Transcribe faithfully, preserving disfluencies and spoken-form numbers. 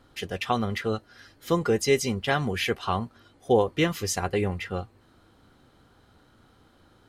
指的超能车，风格接近詹姆士庞或蝙蝠侠的用车。